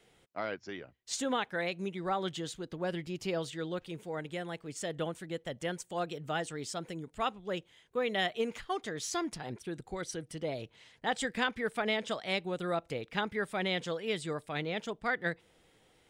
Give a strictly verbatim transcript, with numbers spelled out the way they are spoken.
All right, see ya. Stu Macher, ag meteorologist with the weather details you're looking for. And again, like we said, don't forget that dense fog advisory is something you're probably going to encounter sometime through the course of today. That's your Compeer Financial Ag Weather Update. Compeer Financial is your financial partner.